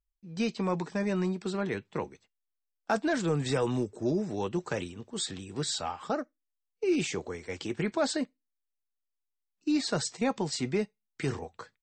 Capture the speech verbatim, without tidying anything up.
детям обыкновенно не позволяют трогать. Однажды он взял муку, воду, коринку, сливы, сахар и еще кое-какие припасы и состряпал себе пирог.